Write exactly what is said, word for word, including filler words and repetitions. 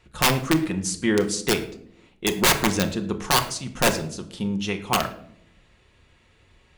Kongpruken's Spear of State. It represented the proxy presence of King Jekar.